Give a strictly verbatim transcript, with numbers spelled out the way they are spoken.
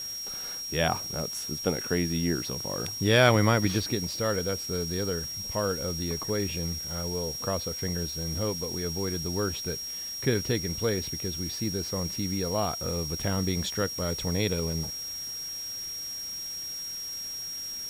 yeah, that's it's been a crazy year so far. Yeah, we might be just getting started. That's the, the other part of the equation. Uh, we'll cross our fingers and hope, but we avoided the worst that could have taken place, because we see this on T V a lot, of a town being struck by a tornado, and